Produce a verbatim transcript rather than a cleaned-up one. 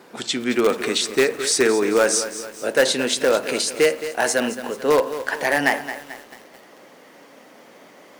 唇は決して不正を言わず、私の舌は決して欺くことを語らない。